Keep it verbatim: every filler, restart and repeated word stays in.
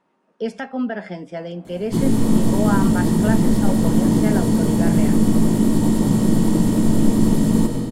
Esta convergencia de intereses llevó a ambas clases a oponerse a la autoridad real.